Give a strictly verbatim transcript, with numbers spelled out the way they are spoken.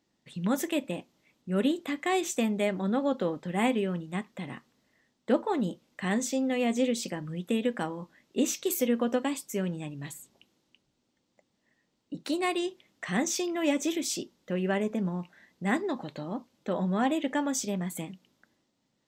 紐付けて、より高い視点で物事を捉えるようになったら、どこに関心の矢印が向いているかを意識することが必要になります。いきなり関心の矢印と言われても何のことと思われるかもしれません。